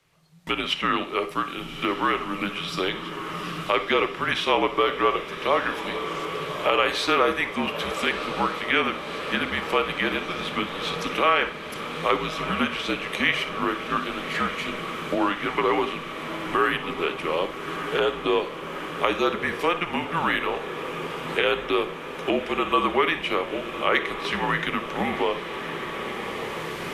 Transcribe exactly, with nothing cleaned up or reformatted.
ministerial effort is ever in religious things. I've got a pretty solid background in photography. And I said, I think those two things would work together. It'd be fun to get into this business. At the time, I was the religious education director in a church in Oregon, but I wasn't married to that job. And uh, I thought it'd be fun to move to Reno and uh, open another wedding chapel. I could see where we could improve on